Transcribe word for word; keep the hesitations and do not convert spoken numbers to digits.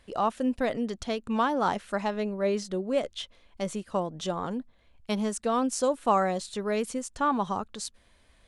He often threatened to take my life for having raised a witch, as he called John, and has gone so far as to raise his tomahawk to